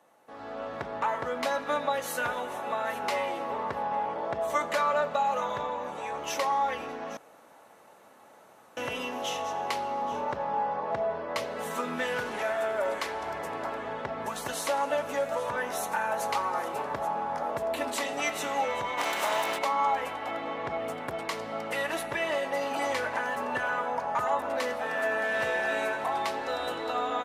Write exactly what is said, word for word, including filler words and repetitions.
I remember myself, my name, forgot about all you tried. Change, familiar was the sound of your voice as I continue to walk by. It has been a year and now I'm living on the line.